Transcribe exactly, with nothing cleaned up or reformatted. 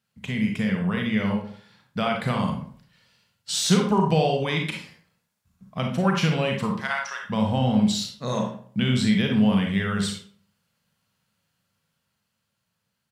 K D K radio dot com. Super Bowl week. Unfortunately for Patrick Mahomes, oh. news he didn't want to hear is